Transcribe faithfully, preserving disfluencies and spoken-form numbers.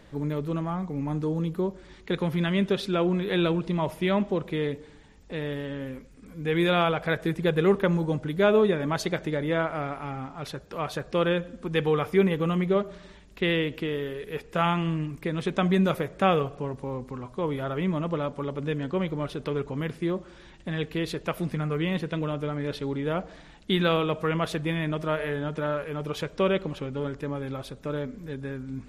Comunidad autónoma, como mando único, que el confinamiento es la, un, es la última opción porque eh, debido a las características del Lorca es muy complicado y además se castigaría a, a, a, sector, a sectores de población y económicos que, que están que no se están viendo afectados por, por, por los COVID ahora mismo, ¿no? por, la, por la pandemia COVID, como el sector del comercio, en el que se está funcionando bien, se están guardando las medidas de seguridad y lo, los problemas se tienen en, otra, en, otra, en otros sectores, como sobre todo el tema de los sectores de, de,